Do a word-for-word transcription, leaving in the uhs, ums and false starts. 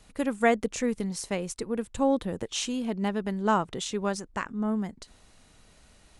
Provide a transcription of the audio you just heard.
He could have read the truth in his face. It would have told her that she had never been loved as she was at that moment.